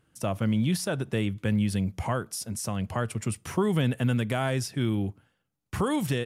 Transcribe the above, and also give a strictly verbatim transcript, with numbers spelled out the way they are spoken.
stuff. I mean, you said that they've been using parts and selling parts, which was proven. And then the guys who proved it